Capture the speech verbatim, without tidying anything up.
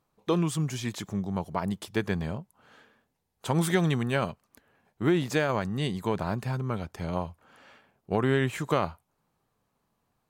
어떤 웃음 주실지 궁금하고 많이 기대되네요. 정수경님은요. 왜 이제야 왔니? 이거 나한테 하는 말 같아요. 월요일 휴가